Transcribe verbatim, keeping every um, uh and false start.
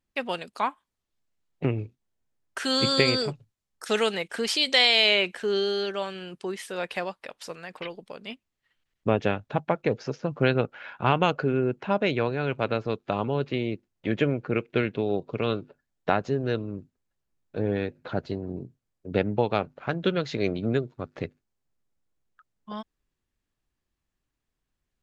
해보니까 응. 빅뱅이 그 탑. 그러네. 그 시대에 그런 보이스가 걔밖에 없었네. 그러고 보니. 맞아. 탑밖에 없었어. 그래서 아마 그 탑의 영향을 받아서 나머지 요즘 그룹들도 그런 낮은 음을 가진 멤버가 한두 명씩은 있는 것 같아. 아,